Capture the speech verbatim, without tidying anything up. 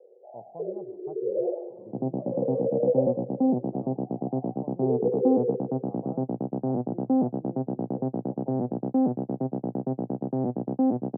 অসমীয়া ভাষাটোৱে